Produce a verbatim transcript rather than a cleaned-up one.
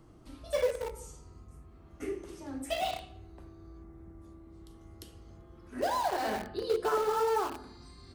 クッションつけて。グー、いい子。